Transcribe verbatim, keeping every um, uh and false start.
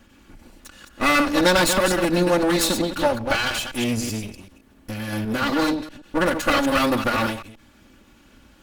Um, and then I started a new one recently called Bash A Z. And that one, we're going to travel around the valley.